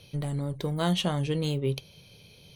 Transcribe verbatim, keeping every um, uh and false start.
Wenda notunga nshanju n'eibiri.